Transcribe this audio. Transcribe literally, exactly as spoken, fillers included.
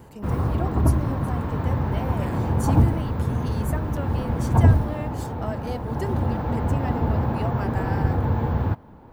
굉장히 밀어붙이는 현상이기 때문에 지금의 이 비이상적인 시장을 어, 의 모든 돈을 베팅하는 건 위험하다.